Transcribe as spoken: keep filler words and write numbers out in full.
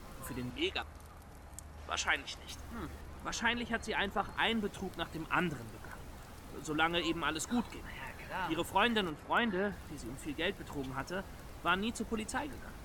Für den Mega? Wahrscheinlich nicht. Hm. Wahrscheinlich hat sie einfach einen Betrug nach dem anderen begangen. Solange eben alles gut ging. Ja, klar. Ihre Freundinnen und Freunde, die sie um viel Geld betrogen hatte, waren nie zur Polizei gegangen.